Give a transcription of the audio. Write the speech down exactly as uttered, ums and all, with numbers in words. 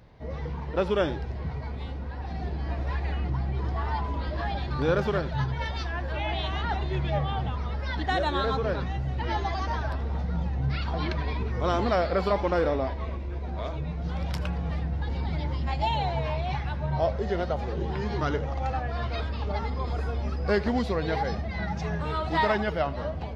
Restaurant yi mais restaurant yi voilà mina restaurant ko na ira la ah ije ngata fo ni male eh ki mu soro nyafe ku tara nyafe am